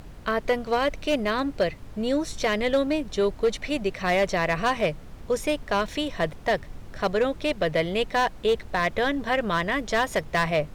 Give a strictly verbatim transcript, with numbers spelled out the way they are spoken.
आतंकवाद के नाम पर न्यूज़ चैनलों में जो कुछ भी दिखाया जा रहा है, उसे काफी हद तक खबरों के बदलने का एक पैटर्न भर माना जा सकता है।